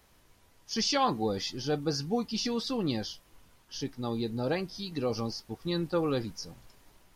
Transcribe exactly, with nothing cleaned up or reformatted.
Przysiągłeś, że bez bójki się usuniesz! — krzyknął jednoręki, grożąc spuchniętą lewicą.